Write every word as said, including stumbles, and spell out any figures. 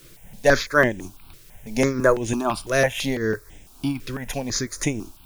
Death Stranding, the game that was announced last year, E three twenty sixteen.